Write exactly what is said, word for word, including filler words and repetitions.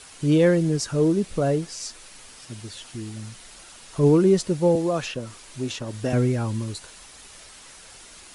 "Here in this holy place," said the student, "holiest of all Russia, we shall bury our most